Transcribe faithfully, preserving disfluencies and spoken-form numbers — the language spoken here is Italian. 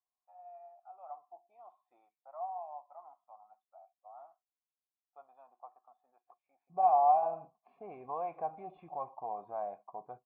Eh, allora, un pochino sì, però, però non sono un esperto, eh. Tu hai bisogno di qualche consiglio specifico? Bah, sì, vorrei capirci qualcosa, ecco, per-